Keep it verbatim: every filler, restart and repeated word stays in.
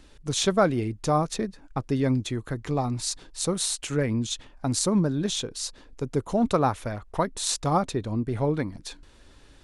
The Chevalier darted at the young Duke a glance so strange and so malicious that the Comte de la Fère quite started on beholding it.